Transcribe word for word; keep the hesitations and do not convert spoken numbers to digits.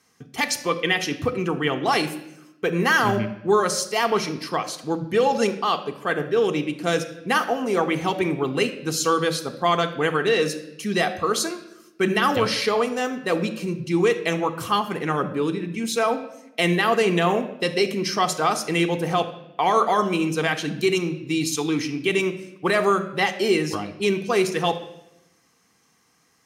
the textbook and actually put into real life. But now mm-hmm. we're establishing trust. We're building up the credibility because not only are we helping relate the service, the product, whatever it is, to that person, but now yeah. we're showing them that we can do it and we're confident in our ability to do so. And now they know that they can trust us and able to help our, our means of actually getting the solution, getting whatever that is right. in place to help